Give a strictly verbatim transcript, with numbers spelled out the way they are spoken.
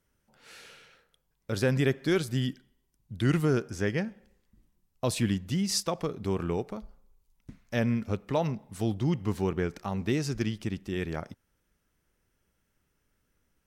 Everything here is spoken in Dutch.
Er zijn directeurs die durven zeggen, als jullie die stappen doorlopen en het plan voldoet bijvoorbeeld aan deze drie criteria,